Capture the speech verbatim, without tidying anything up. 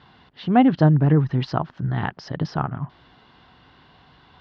She might have done better with herself than that, said Asano.